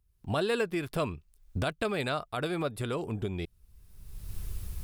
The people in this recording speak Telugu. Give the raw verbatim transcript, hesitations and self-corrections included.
మల్లెల తీర్థం దట్టమైన అడవి మధ్యలో ఉంటుంది.